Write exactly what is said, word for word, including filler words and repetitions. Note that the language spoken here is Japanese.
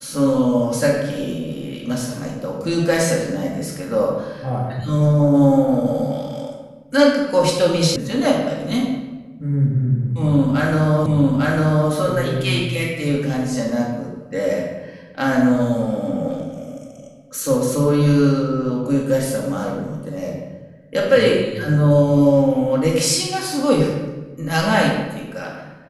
その、さっきマスターが言った奥ゆかしさじゃないですけど、はあのーなんかこう人見知りですよね、やっぱりね。い。うん、うん。うん、あの、うん、あの、そんなイケイケっていう感じじゃなくって、あの、そう、そういう奥ゆかしさもあるので、やっぱり、あの、歴史がすごい長いっていうか、